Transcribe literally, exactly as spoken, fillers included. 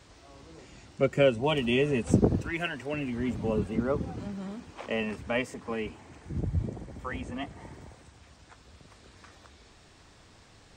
Because what it is, it's three hundred twenty degrees below zero, mm-hmm. and it's basically freezing it.